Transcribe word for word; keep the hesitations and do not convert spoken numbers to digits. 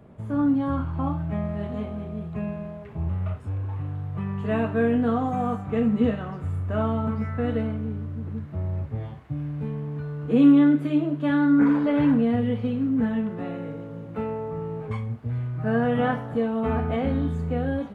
som jag har för dig. Kräver naken genom stan för dig. Ingenting kan längre hindra mig, för att jag älskar dig.